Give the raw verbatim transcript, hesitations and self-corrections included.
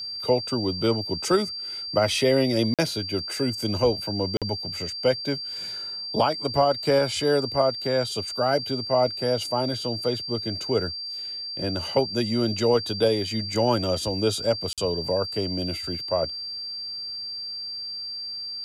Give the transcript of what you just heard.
culture with biblical truth by sharing a message of truth and hope from a biblical perspective. Like the podcast, share the podcast, subscribe to the podcast, find us on Facebook and Twitter, and hope that you enjoy today as you join us on this episode of R K Ministries Podcast.